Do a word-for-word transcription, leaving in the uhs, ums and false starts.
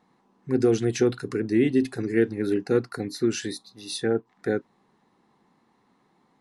Мы должны четко предвидеть конкретный результат к концу шестьдесят пятого года.